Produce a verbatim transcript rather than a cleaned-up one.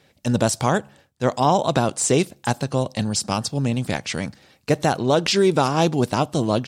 And the best part? They're all about safe, ethical, and responsible manufacturing. Get that luxury vibe without the luxury